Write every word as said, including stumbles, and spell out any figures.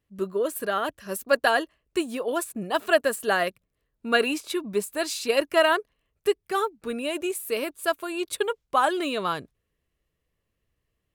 بہٕ گوس راتھ ہسپتال تہٕ یہ اوس نفرتس لایق۔ مریض چھ بستر شییر کران تہٕ کانٛہہ بنیٲدی صحت صفٲیی چھنہٕ پالنہٕ یوان۔